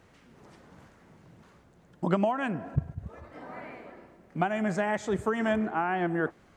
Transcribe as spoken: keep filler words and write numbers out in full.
Well, good morning. Good morning. My name is Ashley Freeman. I am your